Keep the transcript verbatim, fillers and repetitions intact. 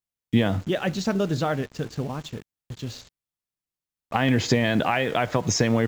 Yeah. Yeah, I just have no desire to, to, to watch it. It just... I understand. I, I felt the same way